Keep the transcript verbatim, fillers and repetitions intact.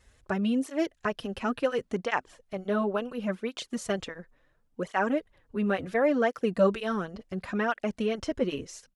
By means of it, I can calculate the depth and know when we have reached the center. Without it, we might very likely go beyond and come out at the antipodes.